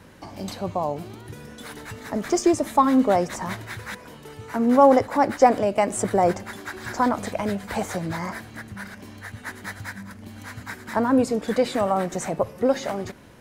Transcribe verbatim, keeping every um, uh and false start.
into a bowl. And just use a fine grater and roll it quite gently against the blade. Try not to get any pith in there. And I'm using traditional oranges here, but blush oranges.